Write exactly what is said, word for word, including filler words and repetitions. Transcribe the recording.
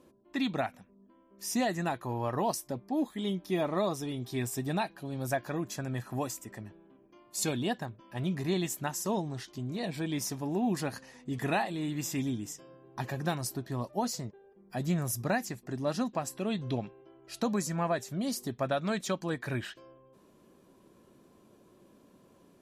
Три брата. Все одинакового роста, пухленькие, розовенькие, с одинаковыми закрученными хвостиками. Все лето они грелись на солнышке, нежились в лужах, играли и веселились. А когда наступила осень, один из братьев предложил построить дом, чтобы зимовать вместе под одной теплой крышей.